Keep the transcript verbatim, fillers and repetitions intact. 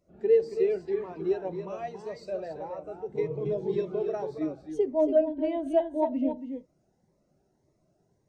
crescer de maneira mais acelerada do que a economia do Brasil. Segundo a empresa, o objetivo